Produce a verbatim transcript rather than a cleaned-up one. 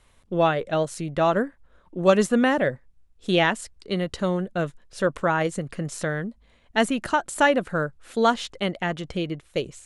"Why, Elsie, daughter, what is the matter?" he asked in a tone of surprise and concern, as he caught sight of her flushed and agitated face.